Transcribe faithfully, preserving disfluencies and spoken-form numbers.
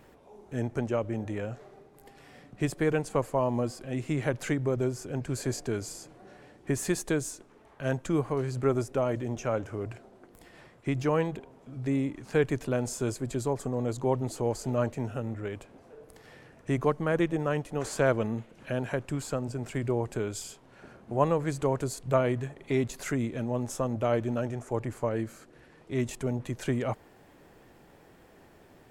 in Punjab, India. His parents were farmers. He had three brothers and two sisters. His sisters and two of his brothers died in childhood. He joined the thirtieth Lancers, which is also known as Gordon's Horse, in nineteen hundred. He got married in nineteen oh seven and had two sons and three daughters. One of his daughters died age three, and one son died in nineteen forty-five, age twenty-three.